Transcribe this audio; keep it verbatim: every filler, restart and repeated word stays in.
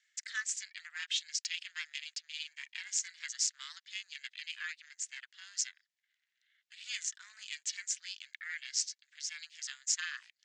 Its constant interruption is taken by many to mean that Edison has a small opinion of any arguments that oppose him, but he is only intensely in earnest in presenting his own side.